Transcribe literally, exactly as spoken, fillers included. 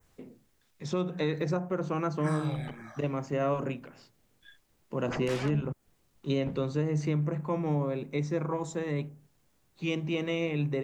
Eso, e- esas personas son demasiado ricas, por así decirlo. Y entonces siempre es como el, ese roce de quién tiene el